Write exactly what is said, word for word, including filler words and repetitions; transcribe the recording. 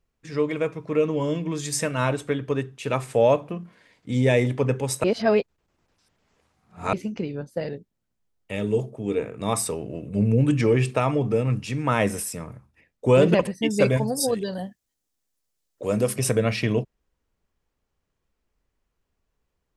o jogo ele vai procurando ângulos de cenários para ele poder tirar foto e aí ele poder postar. Eu achei Ah, isso incrível, sério. é loucura. Nossa, o, o mundo de hoje tá mudando demais, assim, ó. Pois Quando é, eu pra você fiquei ver sabendo como disso aí, muda, né? quando eu fiquei sabendo, eu achei loucura.